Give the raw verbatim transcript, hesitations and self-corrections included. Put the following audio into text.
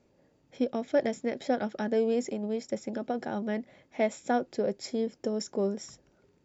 he offered A snapshot of other ways in which the Singapore Government has sought to achieve those goals